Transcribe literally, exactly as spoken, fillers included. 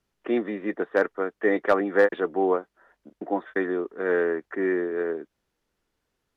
quem visita Serpa tem aquela inveja boa de um concelho uh, que uh,